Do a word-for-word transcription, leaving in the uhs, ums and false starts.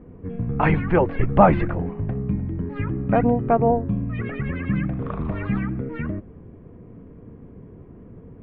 I've built a bicycle. Pedal, pedal.